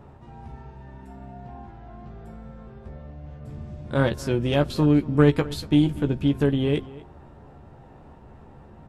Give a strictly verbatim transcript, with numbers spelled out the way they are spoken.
Alright, so the absolute breakup speed for the P thirty-eight.